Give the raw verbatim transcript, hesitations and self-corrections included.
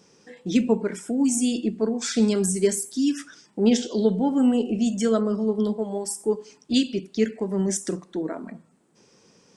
гіпоперфузії і порушенням зв'язків між лобовими відділами головного мозку і підкірковими структурами.